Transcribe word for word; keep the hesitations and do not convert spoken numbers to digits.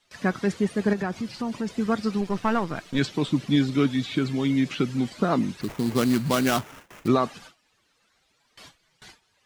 Kwestie segregacji to są kwestie bardzo długofalowe. Nie sposób nie zgodzić się z moimi przedmówcami. To są zaniedbania lat